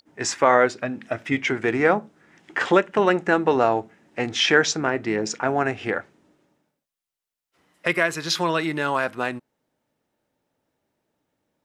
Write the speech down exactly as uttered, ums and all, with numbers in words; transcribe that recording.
as far as an, a future video, click the link down below and share some ideas. I want to hear. Hey guys, I just want to let you know I have my